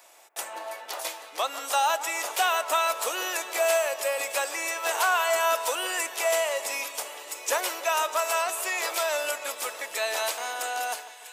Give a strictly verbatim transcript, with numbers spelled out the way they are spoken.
बंदा जीता था खुल के, तेरी गली में आया भूल के जी, चंगा भला सी मैं लुट पुट गया।